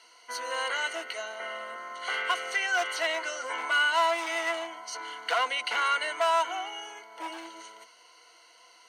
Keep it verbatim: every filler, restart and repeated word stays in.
To that other guy, I feel a tingle in my ears. Got me counting my heartbeat.